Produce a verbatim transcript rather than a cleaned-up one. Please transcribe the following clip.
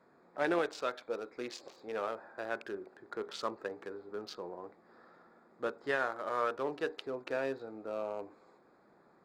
I know it sucks, but at least, you know, I, I had to, to cook something because it's been so long. But yeah, uh, don't get killed, guys, and um,